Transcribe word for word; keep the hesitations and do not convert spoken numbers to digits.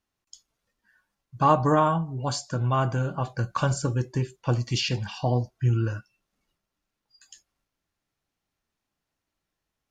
Barbara was the mother of the conservative politician Hal Muller.